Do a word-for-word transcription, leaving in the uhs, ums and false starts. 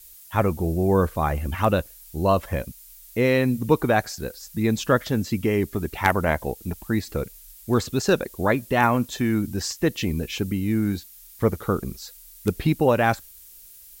how to glorify him, how to love him. In the book of Exodus, the instructions he gave for the tabernacle and the priesthood were specific, right down to the stitching that should be used for the curtains. The people had asked,